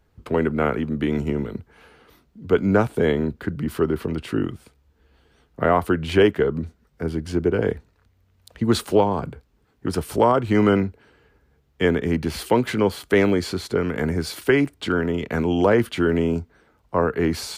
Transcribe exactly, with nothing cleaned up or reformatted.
the point of not even being human. But nothing could be further from the truth. I offered Jacob as Exhibit A. He was flawed. He was a flawed human in a dysfunctional family system, and his faith journey and life journey are a